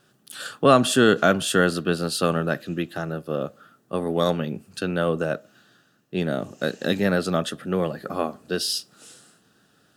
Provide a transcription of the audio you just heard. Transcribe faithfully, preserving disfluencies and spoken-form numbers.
Well, I'm sure I'm sure as a business owner that can be kind of uh, overwhelming to know that, you know, a- again as an entrepreneur, like, oh, this